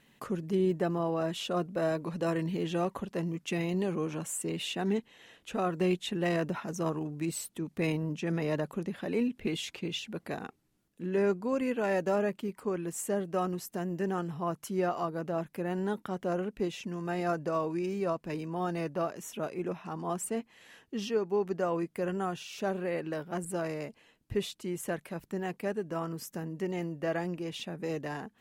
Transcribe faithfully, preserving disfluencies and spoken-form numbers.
کردی دما و شاد به گهدارین هیجا کردن نوچین روژا سه شمه چارده چله دو هزار و بیست و پنج میاده کردی خلیل پیشکش بکه. لگوری رایداره که کل سر دانستندنان هاتی آگادار کرن قطر پیشنومه یا داوی یا پیمان دا اسرائیل و حماس جبو بداوی کرنا شر لغزای پشتی سرکفتنه کد دانستندن درنگ شویده